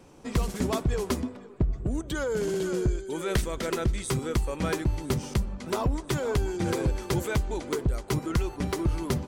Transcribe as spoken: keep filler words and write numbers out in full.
Oude, ouve fa cannabis, ouve fa mal couche. Na oude, ouve pogweda kodolo gogoro.